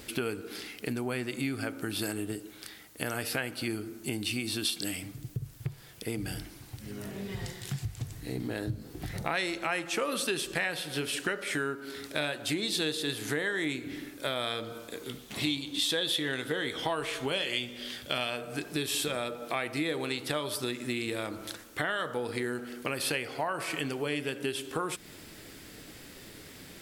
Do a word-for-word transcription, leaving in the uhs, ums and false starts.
stood in the way that you have presented it. And I thank you in Jesus' name. Amen. Amen. Amen. I, I chose this passage of Scripture. Uh, Jesus is very, uh, he says here in a very harsh way, uh, th- this uh, idea when he tells the, the um, parable here, when I say harsh in the way that this person